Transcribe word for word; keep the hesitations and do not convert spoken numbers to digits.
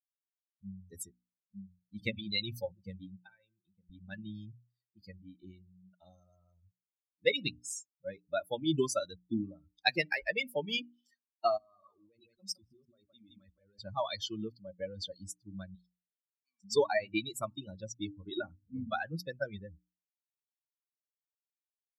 Mm. That's it. Mm. It can be in any form. It can be in time. It can be money. It can be in uh, many things, right? But for me, those are the two lah. I can. I, I mean, for me, uh, when it comes to fighting with my parents, right, how I show love to my parents, right, is through money. So I they need something, I'll just pay for it lah. Mm. But I don't spend time with them.